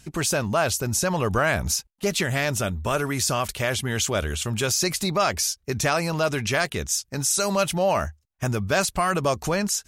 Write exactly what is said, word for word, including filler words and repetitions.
percent less than similar brands. Get your hands on buttery soft cashmere sweaters from just sixty bucks, Italian leather jackets, and so much more. And the best part about Quince,